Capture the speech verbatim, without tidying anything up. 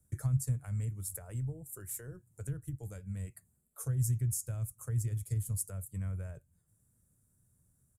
the content I made was valuable for sure, but there are people that make crazy good stuff, crazy educational stuff, you know, that